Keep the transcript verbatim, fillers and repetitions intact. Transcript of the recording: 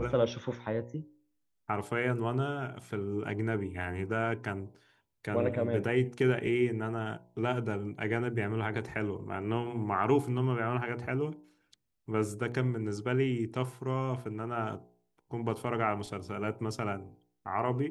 بفضل اشوفه في حياتي. حرفيا وانا في الاجنبي يعني ده كان وانا كان كمان. بداية كده ايه ان انا لا ده الاجانب بيعملوا حاجات حلوة مع انهم معروف ان هم بيعملوا حاجات حلوة. بس ده كان بالنسبة لي طفرة في ان انا اكون بتفرج على مسلسلات مثلا عربي